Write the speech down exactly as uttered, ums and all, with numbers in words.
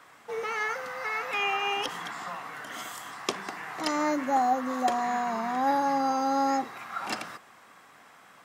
Tagaglak.